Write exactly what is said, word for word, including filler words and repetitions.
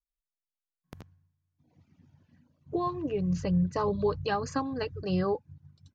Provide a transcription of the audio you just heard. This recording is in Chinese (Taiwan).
光完成就没有心力了